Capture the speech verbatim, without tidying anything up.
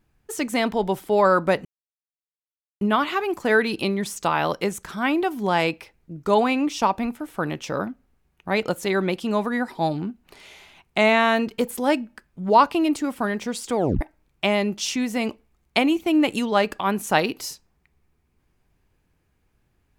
this example before, but not having clarity in your style is kind of like going shopping for furniture, right? Let's say you're making over your home, and it's like walking into a furniture store and choosing anything that you like on site